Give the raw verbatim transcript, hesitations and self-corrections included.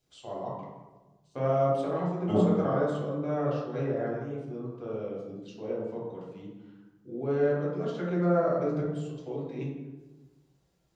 سؤال عقل. فبصراحة فضل اه. مسيطر عليا السؤال ده شوية، يعني فضلت فضلت شوية بفكر فيه، وبتمشى كده قابلتك بالصدفة، قلت ايه